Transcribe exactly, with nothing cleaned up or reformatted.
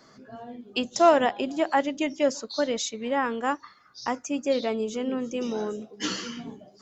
itora iryo ari ryo ryose ukoresha ibiranga atigereranyije n'undi muntu